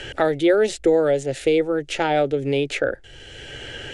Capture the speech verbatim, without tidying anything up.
Our dearest Dora is a favored child of nature.